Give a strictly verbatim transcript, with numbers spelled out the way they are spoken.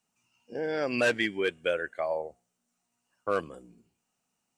Uh, maybe we'd better call Herman.